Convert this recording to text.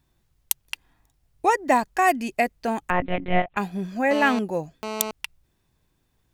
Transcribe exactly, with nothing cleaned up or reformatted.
Woda kaɖi etɔ̃ aɖe ɖe ahuhɔ̃e la ŋgɔ.